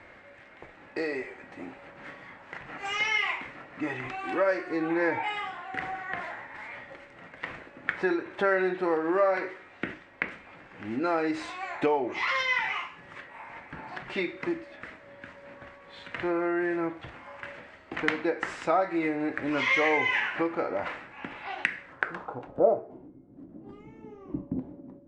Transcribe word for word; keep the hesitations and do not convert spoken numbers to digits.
Everything. Get it right in there. Till it turns into a right nice dough. Keep it stirring up till it gets saggy in, in the dough. Look at that. Look at that.